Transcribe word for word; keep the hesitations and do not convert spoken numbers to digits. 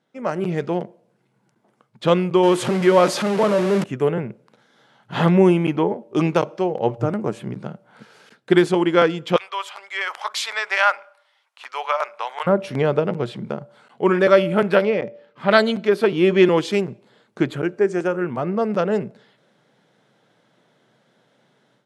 많이 해도 전도, 선교와 상관없는 기도는 아무 의미도 응답도 없다는 것입니다. 그래서 우리가 이 전도, 선교의 확신에 대한 기도가 너무나 중요하다는 것입니다. 오늘 내가 이 현장에 하나님께서 예비해 놓으신 그 절대 제자를 만난다는